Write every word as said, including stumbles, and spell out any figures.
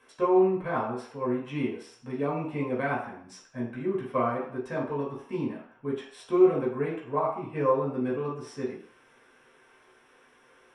stone palace for Aegeus, the young king of Athens, and beautified the temple of Athena, which stood on the great rocky hill in the middle of the city.